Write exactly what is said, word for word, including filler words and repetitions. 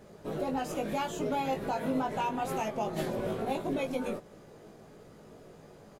και να σχεδιάσουμε τα βήματά μας στα επόμενα. Έχουμε και την